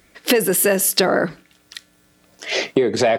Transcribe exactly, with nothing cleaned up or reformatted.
physicist or... You're exactly